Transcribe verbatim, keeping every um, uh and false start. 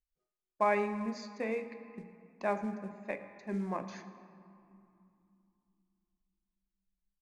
by mistake, it doesn't affect him much.